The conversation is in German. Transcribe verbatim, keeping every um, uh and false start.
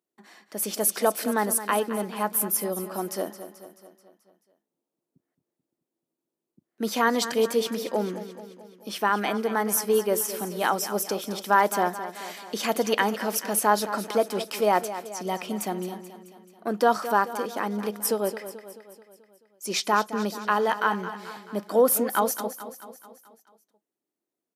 dass ich das Klopfen meines eigenen Herzens hören konnte. Mechanisch drehte ich mich um. Ich war am Ende meines Weges, von hier aus wusste ich nicht weiter. Ich hatte die Einkaufspassage komplett durchquert, sie lag hinter mir. Und doch wagte ich einen Blick zurück. Sie starrten mich alle an, mit großen Ausdruck.